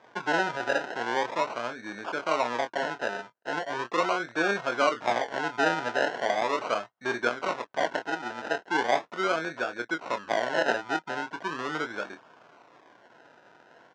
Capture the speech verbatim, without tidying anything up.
दोन हजार सोळाचा काळ युनिसेफा वांगडा काम केलें आनी अनुक्रमान दोन हजार धा आनी दोन हजार सोळा वर्सा भुरग्यांच्या हक्का खातीर युनिसेफची राष्ट्रीय आनी जागतीक संभावना राजदूत म्हणून तिची नेमणूक जाली.